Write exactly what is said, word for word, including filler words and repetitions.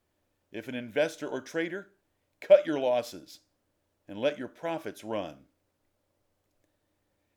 If an investor or trader, cut your losses and let your profits run.